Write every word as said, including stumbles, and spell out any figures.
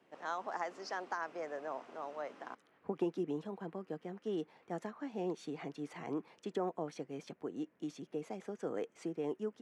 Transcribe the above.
然後還是像大便的那種那種味道。附近居民向環保局檢舉，調查發現是限制殘這種黑色的設備，伊是機械所做的，雖然有